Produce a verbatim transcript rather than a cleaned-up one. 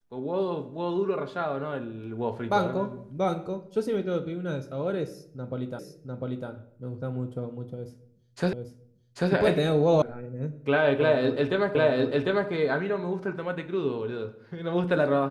Con huevo, huevo duro rallado, ¿no? El huevo frito, ¿eh? Banco, banco. Yo siempre tengo que pedir una de sabores napolitanas. Napolitana. Me gusta mucho, mucho eso. Ya, eso. ya Y sé, puede tener huevo también, ¿eh? clave, Puede clave. El, tener el tema es, clave. El, el tema es que a mí no me gusta el tomate crudo, boludo. No me gusta la rodaja.